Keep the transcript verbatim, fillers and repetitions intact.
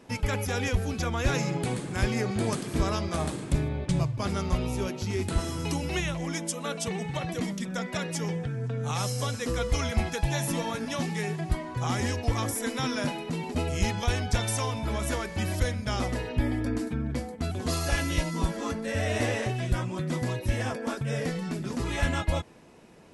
Ikati aliyevunja mayai na aliyemua kifaranga. Bapana nga mzee wa G A. Tumia ulicho nacho upate ukitakacho. Afande Kaduli mtetezi wa wanyonge. Ayubu Arsenal. Ibrahim Jackson wazee wa Defender. Utani popote kila mtu potea kwake. Ndugu yanapo